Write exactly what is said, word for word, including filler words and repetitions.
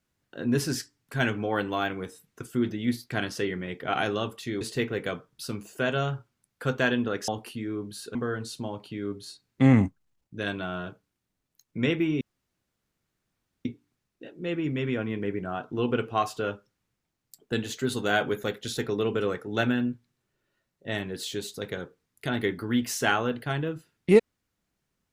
and this is kind of more in line with the food that you kind of say you make. I love to just take like a some feta, cut that into like small cubes, umber in small cubes. Mm. Then uh, maybe, maybe, maybe onion, maybe not. A little bit of pasta. Then just drizzle that with like just like a little bit of like lemon, and it's just like a kind of like a Greek salad kind of.